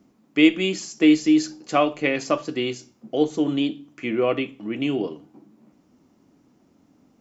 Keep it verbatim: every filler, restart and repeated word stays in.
Baby Stacey's childcare subsidies also need periodic renewal